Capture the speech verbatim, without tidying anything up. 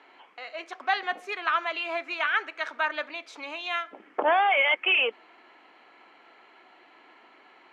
انت قبل ما تصير العمليه هذه عندك اخبار البنات شنو هي؟ اي اكيد.